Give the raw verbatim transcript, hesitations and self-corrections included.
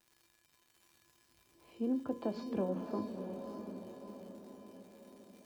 фильм катастрофа